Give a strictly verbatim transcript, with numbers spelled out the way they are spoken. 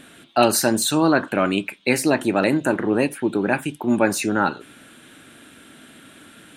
El sensor electrònic és l'equivalent al rodet fotogràfic convencional.